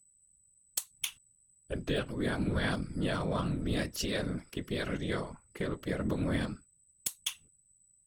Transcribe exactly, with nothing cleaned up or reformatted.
adek wiye angwen nyawang mia acel ki pyera aryo kelo pyera abongwen.